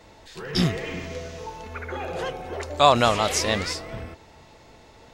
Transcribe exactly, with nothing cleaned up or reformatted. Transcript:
Oh no, not Samus.